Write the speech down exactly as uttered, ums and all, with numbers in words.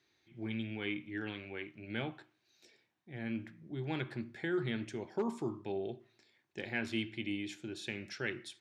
weaning weight, yearling weight, and milk. And we want to compare him to a Hereford bull that has E P Ds for the same traits.